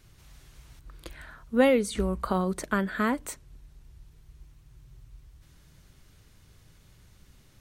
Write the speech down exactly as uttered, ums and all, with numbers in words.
Where is your coat and hat?